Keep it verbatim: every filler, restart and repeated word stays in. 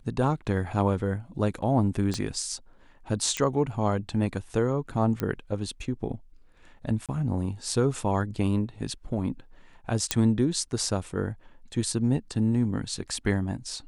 The doctor, however, like all enthusiasts, had struggled hard to make a thorough convert of his pupil, and finally so far gained his point as to induce the sufferer to submit to numerous experiments.